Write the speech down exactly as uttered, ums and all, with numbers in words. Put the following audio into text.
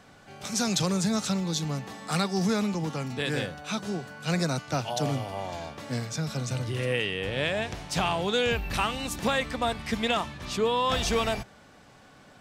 항상 저는 생각하는 거지만 안 하고 후회하는 것보다는 예, 하고 가는 게 낫다. 아. 저는 예, 생각하는 사람입니다. 예, 예. 자, 오늘 강스파이크만큼이나 시원시원한